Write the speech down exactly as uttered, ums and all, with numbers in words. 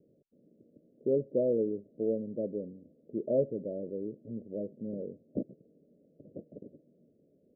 George Darley was born in Dublin to Arthur Darley and his wife Mary.